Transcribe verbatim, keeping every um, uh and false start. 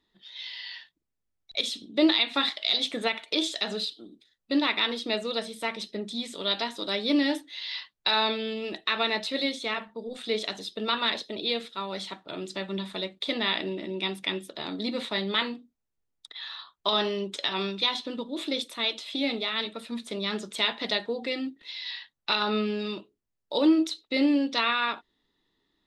Ich bin einfach, ehrlich gesagt, ich, also ich bin da gar nicht mehr so, dass ich sage, ich bin dies oder das oder jenes. Ähm, aber natürlich, ja, beruflich, also ich bin Mama, ich bin Ehefrau, ich habe ähm, zwei wundervolle Kinder, einen, einen ganz, ganz ähm, liebevollen Mann. Und ähm, ja, ich bin beruflich seit vielen Jahren, über fünfzehn Jahren Sozialpädagogin ähm, und bin da